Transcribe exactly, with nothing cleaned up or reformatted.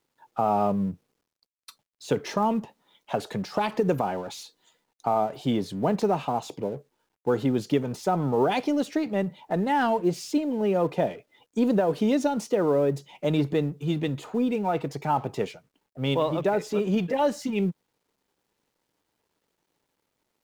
Um, so Trump has contracted the virus. Uh, he is, went to the hospital where he was given some miraculous treatment and now is seemingly okay, even though he is on steroids and he's been he's been tweeting like it's a competition. I mean, well, he okay. does see he does seem.